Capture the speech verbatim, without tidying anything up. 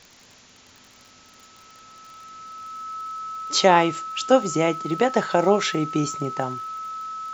чайф что взять ребята хорошие песни там